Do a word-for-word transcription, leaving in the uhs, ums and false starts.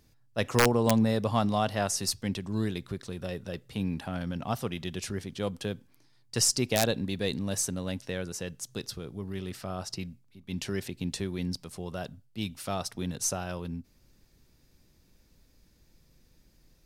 They crawled along there behind Lighthouse, who sprinted really quickly. They they pinged home, and I thought he did a terrific job to to stick at it and be beaten less than a length there. As I said, splits were, were really fast. He'd, he'd been terrific in two wins before that. Big, fast win at Sale in